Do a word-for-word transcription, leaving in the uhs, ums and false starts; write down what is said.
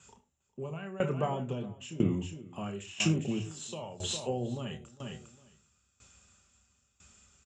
When I read about that too, I shook with sobs all night.